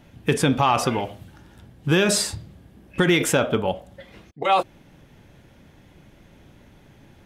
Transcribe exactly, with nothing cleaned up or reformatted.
It's impossible. This, pretty acceptable. Well,